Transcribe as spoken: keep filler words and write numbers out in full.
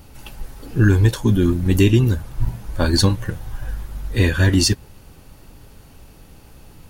Le métro de Medellín, par exemple, est réalisé